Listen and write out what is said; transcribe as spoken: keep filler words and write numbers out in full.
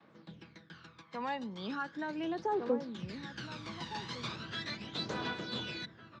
त्यामुळे मी हात लागलेला चालतो.